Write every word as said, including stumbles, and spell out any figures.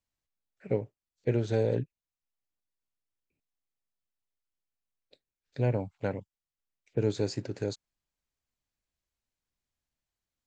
Claro, pero o sea, claro, claro, pero o sea, si tú te das,